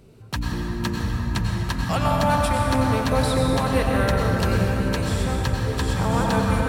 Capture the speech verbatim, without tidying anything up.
All I want you to do because you want it now. I wanna be